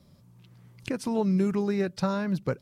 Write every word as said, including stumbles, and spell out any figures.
Gets a little noodly at times, but